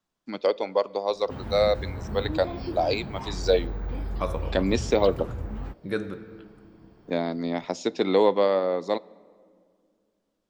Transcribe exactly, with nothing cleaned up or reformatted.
متعتهم برضه هازارد ده بالنسبة لي كان لعيب ما فيش زيه، حصل كان والله ميسي هازارد. جدا. يعني حسيت اللي هو بقى ظلم